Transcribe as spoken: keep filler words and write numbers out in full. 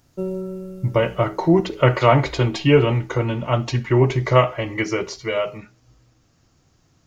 Bei akut erkrankten Tieren können Antibiotika eingesetzt werden.